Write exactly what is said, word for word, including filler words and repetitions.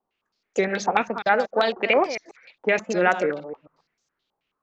que nos han afectado, ¿cuál crees que ha sido la peor?